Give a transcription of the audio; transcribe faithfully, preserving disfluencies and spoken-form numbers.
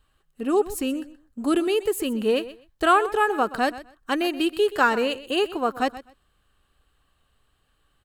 રૂપ સિંઘ, ગુરમીત સિંઘે ત્રણ ત્રણ વખત અને ડિકી કારે એક વખત